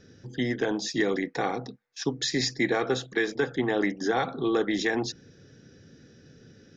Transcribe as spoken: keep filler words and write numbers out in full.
confidencialitat subsistirà després de finalitzar la vigència.